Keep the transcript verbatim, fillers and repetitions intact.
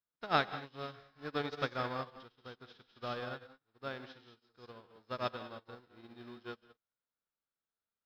Tak, może nie do Instagrama, chociaż tutaj też się przydaje. Wydaje mi się, że skoro zarabiam na tym i inni ludzie